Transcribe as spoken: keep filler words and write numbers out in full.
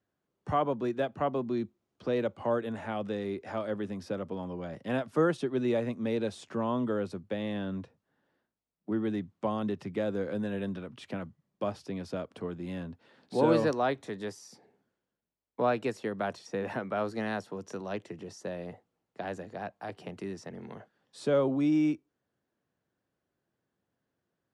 probably that probably played a part in how they how everything set up along the way. And at first, it really I think made us stronger as a band. We really bonded together, and then it ended up just kind of busting us up toward the end. What so, was it like to just? Well, I guess you're about to say that, but I was going to ask, what's it like to just say, guys, I got I can't do this anymore. So we.